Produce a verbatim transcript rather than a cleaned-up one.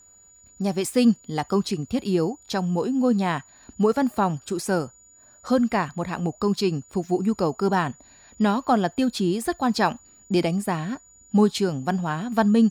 Nhà vệ sinh là công trình thiết yếu trong mỗi ngôi nhà, mỗi văn phòng, trụ sở. Hơn cả một hạng mục công trình phục vụ nhu cầu cơ bản, nó còn là tiêu chí rất quan trọng để đánh giá môi trường văn hóa văn minh